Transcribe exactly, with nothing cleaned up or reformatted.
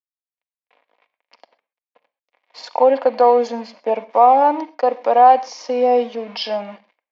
сколько должен сбербанк корпорация юджин